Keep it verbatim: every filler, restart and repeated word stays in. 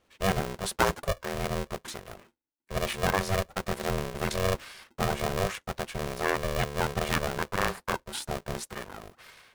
Jadł po spadku, a jeden popsypał. Gdyż Loazar otevřením dveří položil nůž otočený zády, jak tam držela na práv a ustal ten strhal.